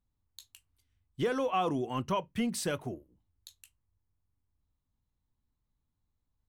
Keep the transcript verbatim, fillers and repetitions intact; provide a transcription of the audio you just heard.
Yellow arrow on top pink circle.